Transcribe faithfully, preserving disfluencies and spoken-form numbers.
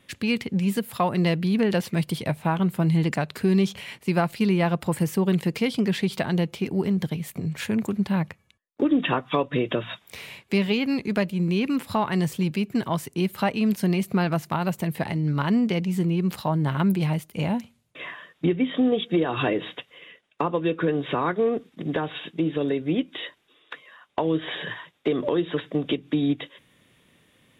Spielt diese Frau in der Bibel? Das möchte ich erfahren von Hildegard König. Sie war viele Jahre Professorin für Kirchengeschichte an der T U in Dresden. Schönen guten Tag. Guten Tag, Frau Peters. Wir reden über die Nebenfrau eines Leviten aus Ephraim. Zunächst mal, was war das denn für ein Mann, der diese Nebenfrau nahm? Wie heißt er? Wir wissen nicht, wie er heißt. Aber wir können sagen, dass dieser Levit aus dem äußersten Gebiet